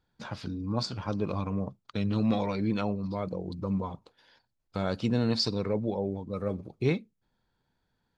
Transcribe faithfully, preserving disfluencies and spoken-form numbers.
المتحف المصري لحد الأهرامات، لأن هم قريبين أوي من بعض أو قدام بعض. فأكيد أنا نفسي أجربه أو أجربه إيه.